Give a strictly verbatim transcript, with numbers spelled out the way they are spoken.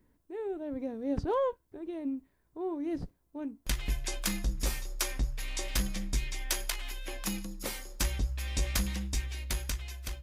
No, there we go. Yes. Oh, again. Oh, yes. One.